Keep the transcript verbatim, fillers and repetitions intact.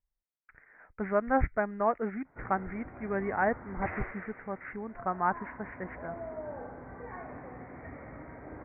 Besonders beim Nord-Süd-Transit über die Alpen hat sich die Situation dramatisch verschlechtert.